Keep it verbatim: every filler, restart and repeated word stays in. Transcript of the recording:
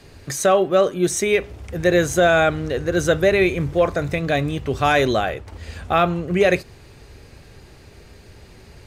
So, well, you see, there is um, there is a very important thing I need to highlight. Um, we are